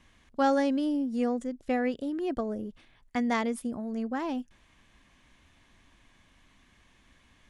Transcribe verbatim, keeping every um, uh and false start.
Well, Amy yielded very amiably, and that is the only way.